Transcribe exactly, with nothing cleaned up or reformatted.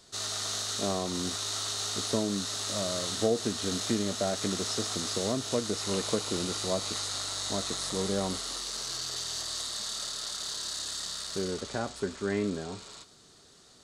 um, its own uh, voltage and feeding it back into the system. So I'll unplug this really quickly and just watch it, watch it slow down. So the caps are drained now.